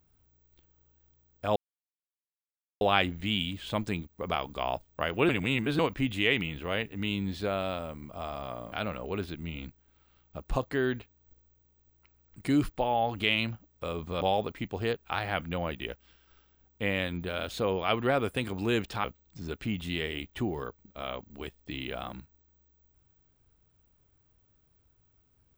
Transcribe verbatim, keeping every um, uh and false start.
L I V, something about golf, right? What do it mean? This is what P G A means, right? It means, um, uh, I don't know. What does it mean? A puckered goofball game of uh, ball that people hit? I have no idea. And uh, so I would rather think of Live Top as a P G A Tour uh, with the um,